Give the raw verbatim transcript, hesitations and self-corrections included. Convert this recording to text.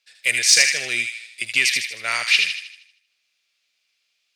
And then secondly, it gives people an option.